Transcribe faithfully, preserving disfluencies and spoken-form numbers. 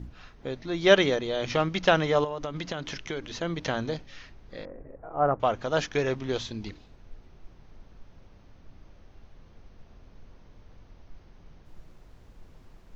Evet, yarı yarı yani. Şu an bir tane Yalova'dan bir tane Türk gördüysen bir tane de e, Arap arkadaş görebiliyorsun diyeyim.